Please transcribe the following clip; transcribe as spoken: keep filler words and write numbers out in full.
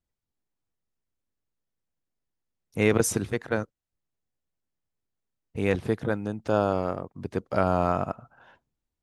هي بس الفكرة هي الفكرة ان انت بتبقى